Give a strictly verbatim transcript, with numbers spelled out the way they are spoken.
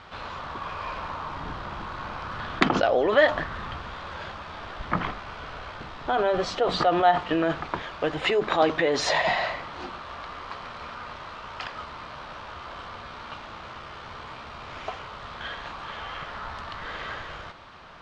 Is that all of it? Oh no, there's still some left in the where the fuel pipe is.